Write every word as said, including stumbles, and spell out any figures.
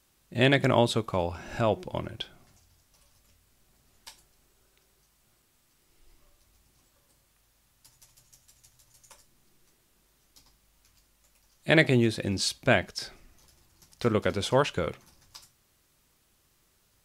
And I can also call help on it. And I can use inspect to look at the source code.